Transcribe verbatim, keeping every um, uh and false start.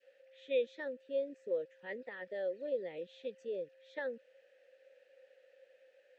是上天所传达的未来事件。上